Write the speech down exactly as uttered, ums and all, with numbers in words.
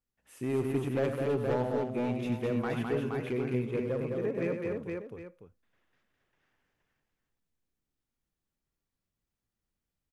Se o feedback for bom, alguém tiver mais coisa do que ele, que ele deve querer ver, pô.